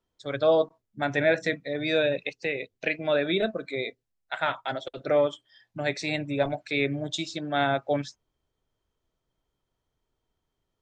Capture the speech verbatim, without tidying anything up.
sobre todo mantener este, eh, vida- este ritmo de vida, porque ajá, a nosotros nos exigen, digamos que muchísima constancia